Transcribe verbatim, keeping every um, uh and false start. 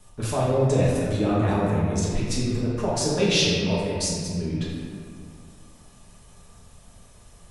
The final death of young Alvin is depicted with an approximation of Ibsen's mood.